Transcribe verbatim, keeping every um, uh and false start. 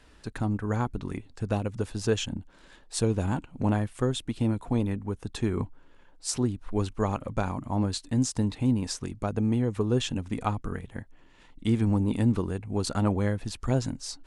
succumbed rapidly to that of the physician, so that, when I first became acquainted with the two, sleep was brought about almost instantaneously by the mere volition of the operator, even when the invalid was unaware of his presence.